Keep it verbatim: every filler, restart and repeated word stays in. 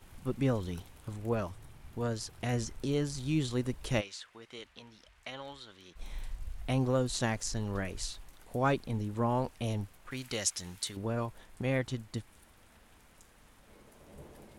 ability of wealth was, as is usually the case with it in the annals of the Anglo-Saxon race, quite in the wrong and predestined to well-merited